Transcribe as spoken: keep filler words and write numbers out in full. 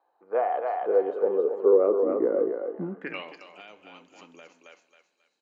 that that I just wanted to throw out to you guys. Okay. No, I have one from left, left, left.